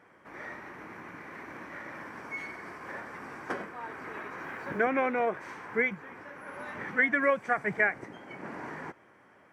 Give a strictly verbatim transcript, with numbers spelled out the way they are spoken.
No, no, no. Read, read the Road Traffic Act.